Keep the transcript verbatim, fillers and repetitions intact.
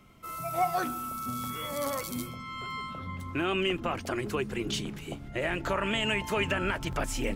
Non mi importano i tuoi principi, e ancor meno i tuoi dannati pazienti.